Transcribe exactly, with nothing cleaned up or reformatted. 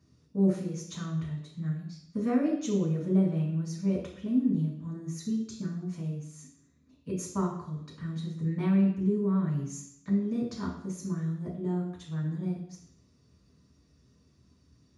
Orpheus charmed her to-night. The very joy of living was writ plainly upon the sweet young face. It sparkled out of the merry blue eyes and lit up the smile that lurked round the lips.